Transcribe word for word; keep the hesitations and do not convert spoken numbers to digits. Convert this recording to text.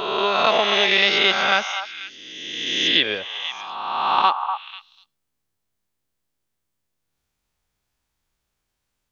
Onu geçmez. Gibi.